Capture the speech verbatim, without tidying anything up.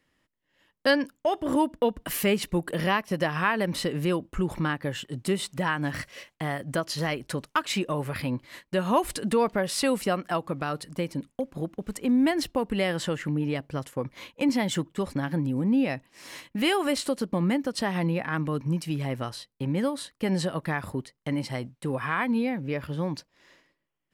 Een oproep op Facebook raakte de Haarlemse wielploegmakers dusdanig uh, dat zij tot actie overging. De hoofddorper Sylvian Elkerbout deed een oproep op het immens populaire social media platform in zijn zoektocht naar een nieuwe nier. Wil wist tot het moment dat zij haar nier aanbood niet wie hij was. Inmiddels kenden ze elkaar goed en is hij door haar nier weer gezond.